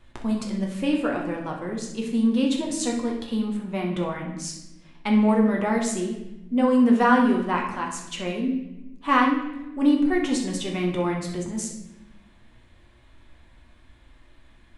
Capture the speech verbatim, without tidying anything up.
point in the favor of their lovers if the engagement circlet came from Van Dorens, and Mortimer Darcy, knowing the value of that class of trade, had, when he purchased Mister Van Dorens' business,